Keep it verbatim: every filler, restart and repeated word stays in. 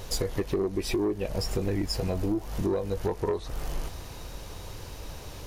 Я хотел бы сегодня остановиться на двух главных вопросах.